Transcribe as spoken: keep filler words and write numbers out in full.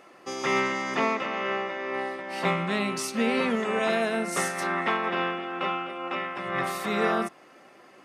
He makes me rest and feel